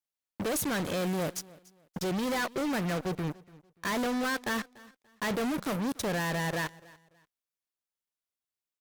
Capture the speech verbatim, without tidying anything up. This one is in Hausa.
Desmond Elliot, Jamila Umar na gudu, Alan Waka, Adamu Kahutu Rarara.